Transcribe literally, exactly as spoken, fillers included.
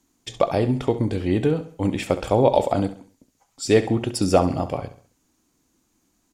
Beeindruckende Rede, und ich vertraue auf eine sehr gute Zusammenarbeit.